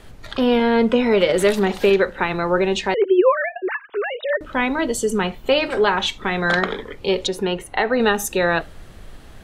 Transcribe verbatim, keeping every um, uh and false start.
And there it is. There's my favorite primer. We're going to try the Dior primer. This is my favorite lash primer. It just makes every mascara